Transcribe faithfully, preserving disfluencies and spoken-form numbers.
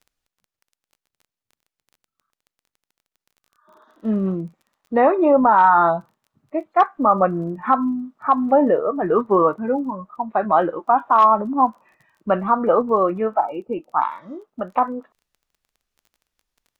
Ừm, nếu như mà cái cách mà mình hâm hâm với lửa mà lửa vừa thôi đúng không? Không phải mở lửa quá to đúng không? Mình hâm lửa vừa như vậy thì khoảng mình canh